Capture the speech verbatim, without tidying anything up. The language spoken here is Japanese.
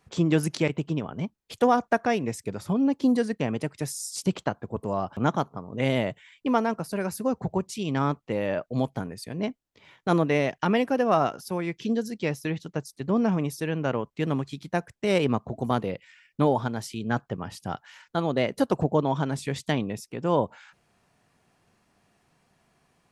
近所付き合い的にはね。人はあったかいんですけど、そんな近所付き合いめちゃくちゃしてきたってことはなかったので、今なんかそれがすごい心地いいなって思ったんですよね。なので、アメリカではそういう近所付き合いする人たちってどんな風にするんだろうっていうのも聞きたくて、今ここまでのお話になってました。なので、ちょっとここのお話をしたいんですけど、